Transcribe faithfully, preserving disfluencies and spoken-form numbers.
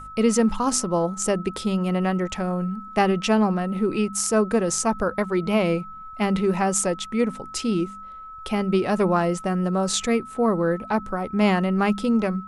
"It is impossible," said the king in an undertone, "that a gentleman who eats so good a supper every day, and who has such beautiful teeth, can be otherwise than the most straightforward, upright man in my kingdom."